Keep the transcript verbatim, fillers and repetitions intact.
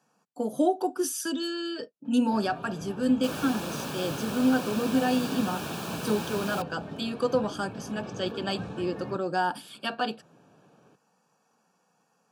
こう報告するにもやっぱり自分で管理して、自分がどのぐらい今状況なのかっていうことも把握しなくちゃいけないっていうところが、やっぱり